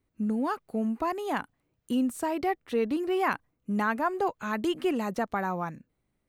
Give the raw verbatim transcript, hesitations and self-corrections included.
ᱱᱚᱶᱟ ᱠᱳᱢᱯᱟᱱᱤᱭᱟᱜ insider trading ᱨᱮᱭᱟᱜ ᱱᱟᱜᱟᱢ ᱫᱚ ᱟᱹᱰᱤᱜᱮ ᱞᱟᱡᱟᱯᱟᱲᱟᱣᱟᱱ ᱾